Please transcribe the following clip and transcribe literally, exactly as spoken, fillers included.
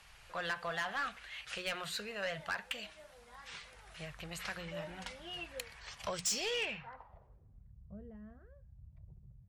con la colada, que ya hemos subido del parque. Mirad que me está ayudando. Oye. Hola.